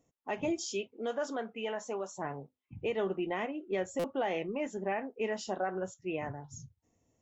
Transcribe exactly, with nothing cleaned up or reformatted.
Aquell xic no desmentia la seua sang, era ordinari i el seu plaer més gran era xerrar amb les criades.